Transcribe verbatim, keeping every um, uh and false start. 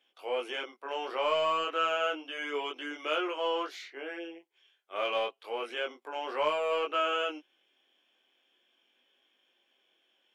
Troisième plongeade du haut du Melrancher. À la troisième plongeade